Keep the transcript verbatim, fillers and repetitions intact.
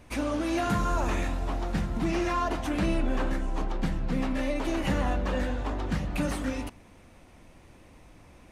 We are, we are the dreamers. We make it happen, 'cause we